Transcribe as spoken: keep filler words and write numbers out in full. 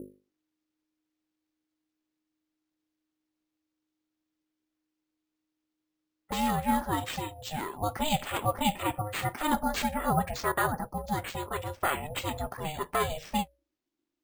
没有任何限制，我可以开，我可以开公司，开了公司之后，我只需要把我的工作签换成法人签就可以了，办理费。